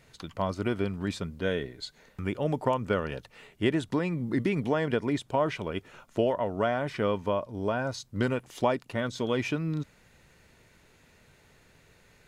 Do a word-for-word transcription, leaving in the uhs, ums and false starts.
tested positive in recent days. The Omicron variant, it is being blamed at least partially for a rash of uh, last-minute flight cancellations.